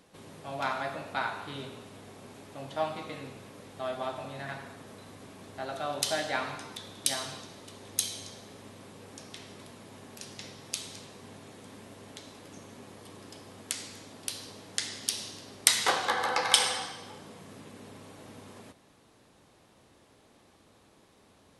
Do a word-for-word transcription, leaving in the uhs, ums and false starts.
มาวางไว้ตรงปากทีตรงช่องที่เป็นรอยวาล์วตรงนี้นะครับแล้วเราก็ย้ำย้ำ